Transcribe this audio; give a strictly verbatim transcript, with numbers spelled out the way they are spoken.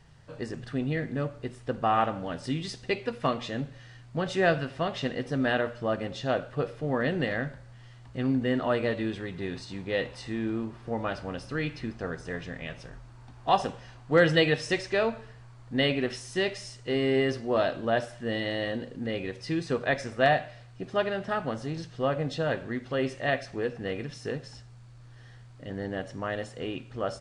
Is it between here? Nope, it's the bottom one. So you just pick the function. Once you have the function, it's a matter of plug and chug. Put four in there, and then all you gotta do is reduce. You get two, four minus one is three, two thirds. There's your answer. Awesome. Where does negative six go? Negative six is what? Less than negative two. So if x is that, you plug it in the top one. So you just plug and chug. Replace x with negative six. And then that's minus eight plus